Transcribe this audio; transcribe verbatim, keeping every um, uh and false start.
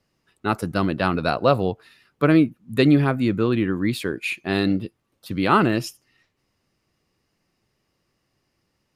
not to dumb it down to that level. But I mean, then you have the ability to research. And to be honest,